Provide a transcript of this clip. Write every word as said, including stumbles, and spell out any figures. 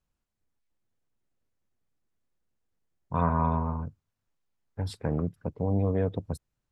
ああ、確かに、いつか糖尿病とか